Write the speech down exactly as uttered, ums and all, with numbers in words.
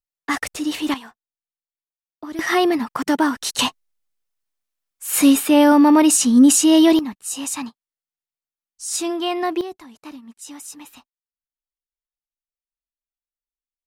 アクティリフィラよ。オルハイムの言葉を聞け。水星を守りし古よりの知恵者に、瞬間の美へと至る道を示せ。